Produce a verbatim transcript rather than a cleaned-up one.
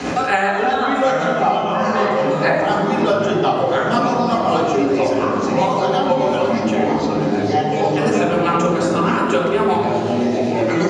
Eh, tranquillo accettato. Eh? Tranquillo accettato. Ma non una pace. Adesso per un altro personaggio abbiamo